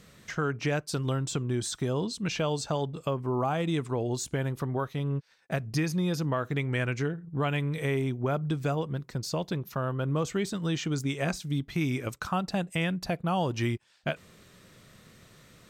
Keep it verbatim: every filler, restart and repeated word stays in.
her jets and learn some new skills. Michelle's held a variety of roles spanning from working at Disney as a marketing manager, running a web development consulting firm, and most recently she was the S V P of content and technology at